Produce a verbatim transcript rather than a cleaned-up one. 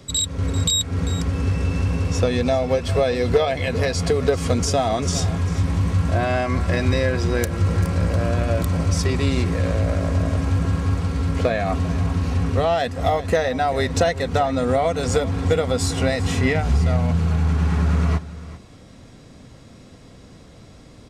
So you know which way you're going. It has two different sounds. Um, and there's the uh, C D uh, player. Right, okay, now we take it down the road. There's a bit of a stretch here, so